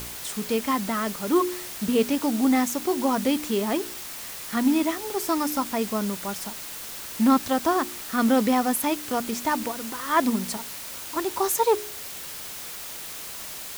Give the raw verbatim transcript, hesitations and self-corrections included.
छुटेका दागहरू भेटेको गुनासो पो गर्दै थिए है। हामीले राम्रोसँग सफाइ गर्नुपर्छ, नत्र त हाम्रो व्यावसायिक प्रतिष्ठा बर्बाद हुन्छ। अनि कसरी